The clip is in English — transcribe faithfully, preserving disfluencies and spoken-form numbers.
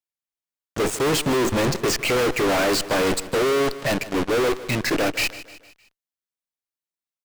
The first movement is characterized by its bold and heroic introduction.